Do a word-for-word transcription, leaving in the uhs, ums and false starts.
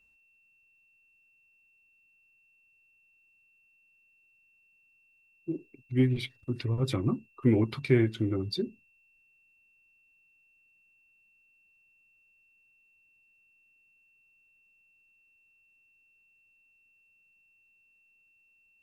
이백이십 볼트로 하지 않아? 그럼 어떻게 충전하지?